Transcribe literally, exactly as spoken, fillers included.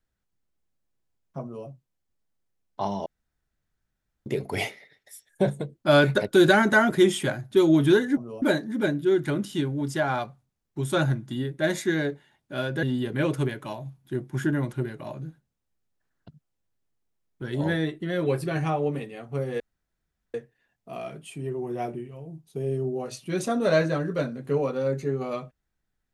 差不多。哦，有点贵。呃，当对，当然当然可以选。就我觉得日日本日本就是整体物价不算很低，但是呃，但也没有特别高，就不是那种特别高的。对，因哦，为因为我基本上我每年会呃去一个国家旅游，所以我觉得相对来讲，日本的给我的这个